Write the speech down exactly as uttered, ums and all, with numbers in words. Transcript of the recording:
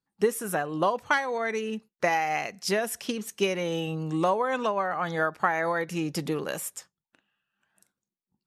This is a low priority that just keeps getting lower and lower on your priority to-do list.